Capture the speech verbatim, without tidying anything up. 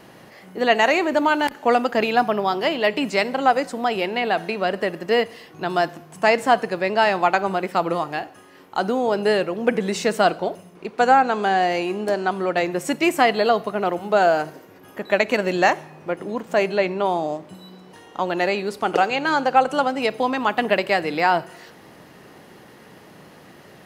இதில் நிறைய விதமான குழம்பு கறியெல்லாம் பண்ணுவாங்க. இல்லாட்டி ஜென்ரலாகவே சும்மா எண்ணெயில் அப்படி வறுத்து எடுத்துகிட்டு நம்ம தயிர் சாத்துக்கு வெங்காயம் வடகம் மாதிரி சாப்பிடுவாங்க. அதுவும் வந்து ரொம்ப டெலிஷியஸாக இருக்கும். இப்போ தான் நம்ம இந்த நம்மளோட இந்த சிட்டி சைட்லலாம் உப்புக்கண்ணம் ரொம்ப கிடைக்கிறது இல்லை. பட் ஊர் சைடில் இன்னும் அவங்க நிறைய யூஸ் பண்ணுறாங்க. ஏன்னா அந்த காலத்தில் வந்து எப்போவுமே மட்டன் கிடைக்காது இல்லையா.